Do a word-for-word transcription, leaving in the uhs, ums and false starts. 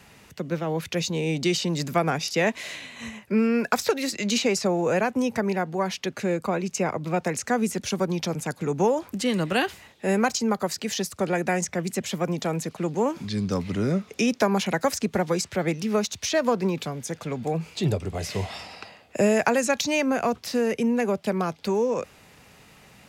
To bywało wcześniej dziesięć dwanaście. A w studiu dzisiaj są radni Kamila Błaszczyk, Koalicja Obywatelska, wiceprzewodnicząca klubu. Dzień dobry. Marcin Makowski, Wszystko dla Gdańska, wiceprzewodniczący klubu. Dzień dobry. I Tomasz Rakowski, Prawo i Sprawiedliwość, przewodniczący klubu. Dzień dobry Państwu. Ale zaczniemy od innego tematu.